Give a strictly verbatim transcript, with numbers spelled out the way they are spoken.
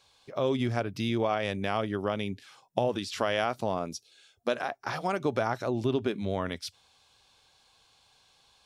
oh, you had a D U I and now you're running all these triathlons. But I, I want to go back a little bit more and explain